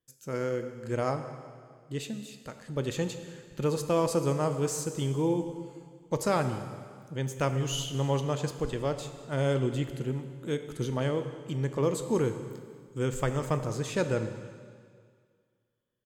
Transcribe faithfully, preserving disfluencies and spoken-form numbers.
jest gra dziesięć? Tak, chyba dziesięć, która została osadzona w settingu Oceanii, więc tam już no, można się spodziewać e, ludzi, którym, e, którzy mają inny kolor skóry w Final Fantasy siedem.